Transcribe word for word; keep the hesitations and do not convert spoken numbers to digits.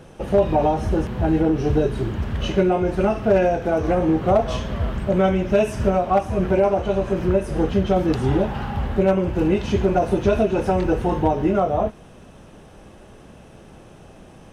Fotbal astăzi, la nivelul județului. Și când l-am menționat pe, pe Adrian Lucaci, îmi amintesc că asta, în perioada aceasta se întâlnesc vreo cinci ani de zile, când am întâlnit și când Asociația Județeană de Fotbal din Arad